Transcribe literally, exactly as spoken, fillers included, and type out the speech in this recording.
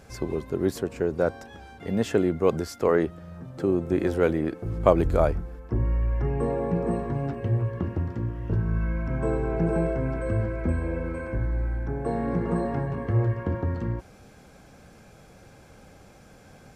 who was the researcher that initially brought this story to the Israeli public eye.